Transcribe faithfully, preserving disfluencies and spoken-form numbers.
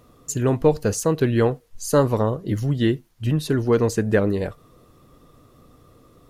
Il l'emporte à Saint-Eulien, Saint-Vrain et Vouillers, d'une seule voix dans cette dernière.